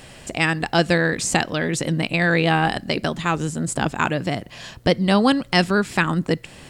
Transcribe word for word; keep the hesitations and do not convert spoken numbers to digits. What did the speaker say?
and other settlers in the area. They built houses and stuff out of it. But no one ever found the